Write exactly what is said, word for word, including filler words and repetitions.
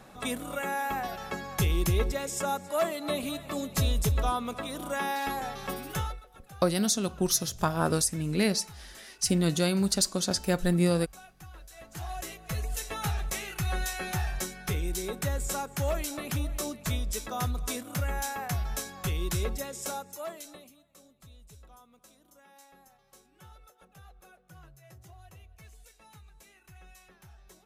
गिर रहा है तेरे जैसा कोई नहीं, तू चीज काम कर रहा है। Oye, no solo cursos pagados en inglés, sino yo hay muchas cosas que he aprendido de